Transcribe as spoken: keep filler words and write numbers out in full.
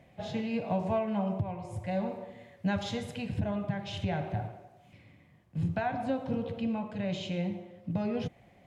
Walczyli o wolną Polskę na wszystkich frontach świata. W bardzo krótkim okresie, bo już